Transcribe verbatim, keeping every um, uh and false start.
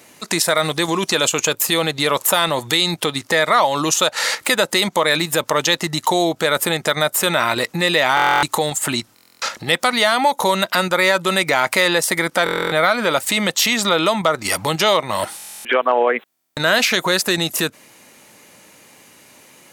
saranno devoluti all'associazione di Rozzano Vento di Terra Onlus, che da tempo realizza progetti di cooperazione internazionale nelle aree di conflitto. Ne parliamo con Andrea Donegà, che è il segretario generale della F I M C I S L Lombardia. Buongiorno. Buongiorno a voi. Nasce questa iniziativa